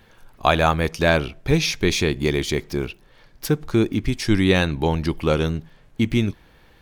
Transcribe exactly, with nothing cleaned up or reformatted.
Alametler peş peşe gelecektir. Tıpkı ipi çürüyen boncukların, ipin